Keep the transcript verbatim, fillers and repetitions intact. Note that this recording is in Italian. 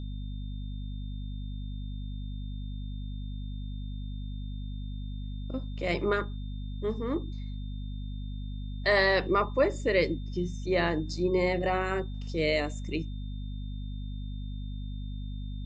Ok, ma, mhm. Eh, ma può essere che sia Ginevra che ha scritto